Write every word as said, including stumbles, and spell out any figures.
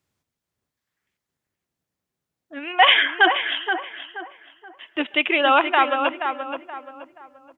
تفتكري لو احنا عملنا